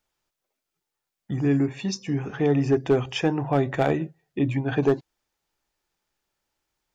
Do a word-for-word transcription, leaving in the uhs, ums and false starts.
Il est le fils du réalisateur Chen Huaikai et d'une rédactrice.